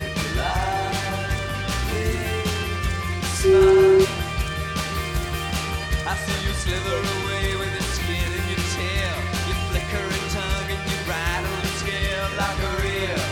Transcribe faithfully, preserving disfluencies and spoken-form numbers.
I saw you slither away with your skin in your tail, your flickering tongue and your rattle and scale like a real